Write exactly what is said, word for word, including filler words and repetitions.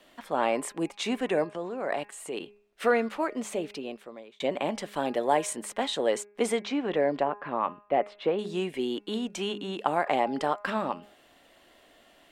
lines with Juvederm Volure X C. For important safety information and to find a licensed specialist, visit Juvederm dot com. That's J U V E D E R M dot com.